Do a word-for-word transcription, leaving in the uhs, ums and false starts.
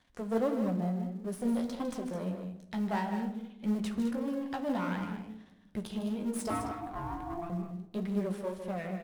The little woman listened attentively, and then, in the twinkling of an eye, became instead a beautiful fairy.